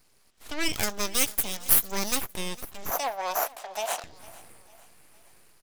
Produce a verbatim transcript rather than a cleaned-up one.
Three of the victims were lifted in serious condition.